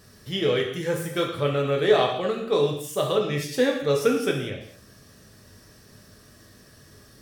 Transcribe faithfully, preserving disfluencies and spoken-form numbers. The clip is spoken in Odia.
ଏହି ଐତିହାସିକ ଖନନରେ ଆପଣଙ୍କ ଉତ୍ସାହ ନିଶ୍ଚୟ ପ୍ରଶଂସନୀୟ।